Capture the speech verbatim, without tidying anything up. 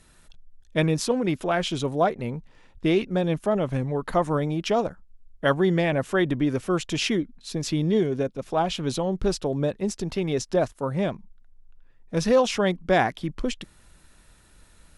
And in so many flashes of lightning, the eight men in front of him were covering each other, every man afraid to be the first to shoot, since he knew that the flash of his own pistol meant instantaneous death for him. As Hale shrank back, he pushed